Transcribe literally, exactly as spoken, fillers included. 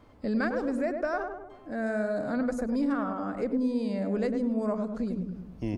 المانجا بالذات بقى انا بسميها ابني ولادي المراهقين.